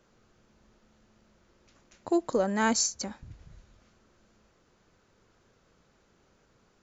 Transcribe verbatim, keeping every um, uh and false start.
кукла настя